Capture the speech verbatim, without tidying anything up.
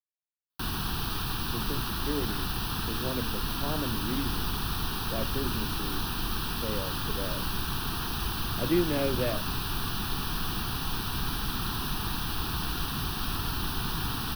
Insecurity is one of the common reasons why businesses fail today. I do know that